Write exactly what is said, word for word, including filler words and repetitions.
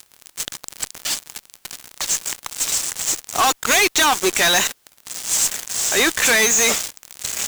Oh, great job, Michele. Are you crazy?